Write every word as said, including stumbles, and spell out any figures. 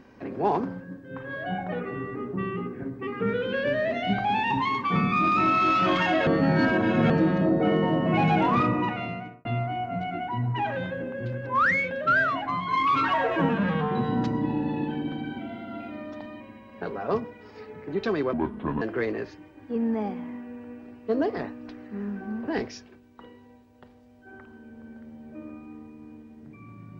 Anyone? Hello. Could you tell me what Lieutenant Green is? In there. In there? Mm-hmm. Thanks.